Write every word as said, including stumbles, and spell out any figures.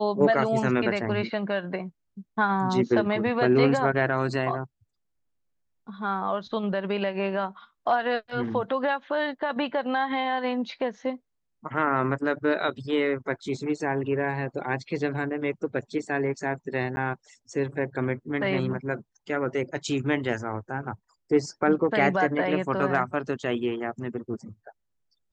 वो काफी बलून्स समय की बचाएंगे। डेकोरेशन कर दें। हाँ, जी समय बिल्कुल, भी बलून्स बचेगा। वगैरह हो औ- जाएगा। हाँ, और सुंदर भी लगेगा। और हम्म। फोटोग्राफर का भी करना है अरेंज कैसे? हाँ मतलब अब ये पच्चीसवीं सालगिरह है, तो आज के जमाने में एक तो पच्चीस साल एक साथ रहना सिर्फ एक कमिटमेंट सही नहीं, ब- मतलब क्या बोलते हैं, एक अचीवमेंट जैसा होता है ना। तो इस पल को सही कैद बात करने के है, लिए ये तो है। फोटोग्राफर तो चाहिए ही, आपने बिल्कुल सही कहा।